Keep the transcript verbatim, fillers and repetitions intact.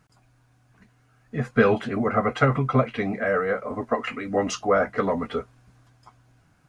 If built, it would have a total collecting area of approximately one square kilometre.